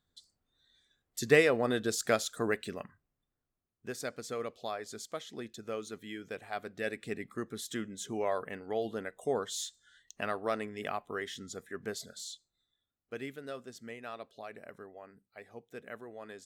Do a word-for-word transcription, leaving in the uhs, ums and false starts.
Today I want to discuss curriculum. This episode applies especially to those of you that have a dedicated group of students who are enrolled in a course and are running the operations of your business. But even though this may not apply to everyone, I hope that everyone is